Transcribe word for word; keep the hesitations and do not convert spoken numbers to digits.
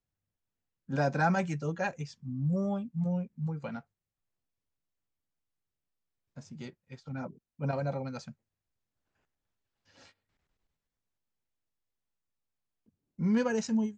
La trama que toca es muy, muy, muy buena. Así que es una, una buena recomendación. Me parece muy